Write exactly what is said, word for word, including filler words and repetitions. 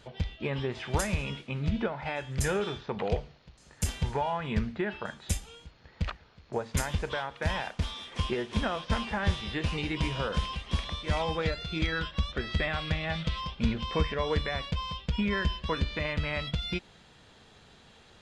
in this range, and you don't have noticeable volume difference. What's nice about that is, you know, sometimes you just need to be heard. Get all the way up here for the sound man, and you push it all the way back here for the sound man.